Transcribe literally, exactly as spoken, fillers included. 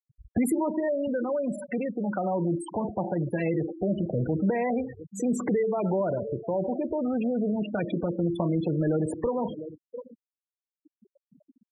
E se você ainda não é inscrito no canal do desconto passagens aéreas ponto com ponto b r, se inscreva agora, pessoal, porque todos os dias a gente está aqui passando somente as melhores promoções.